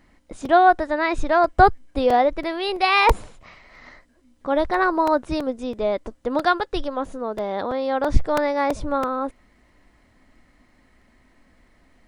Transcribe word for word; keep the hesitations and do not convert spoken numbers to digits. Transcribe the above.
素人じゃない素人って言われてるウィンです。これからもチーム G でとっても頑張っていきますので、応援よろしくお願いします。